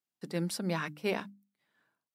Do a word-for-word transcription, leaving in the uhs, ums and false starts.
til dem, som jeg har kær.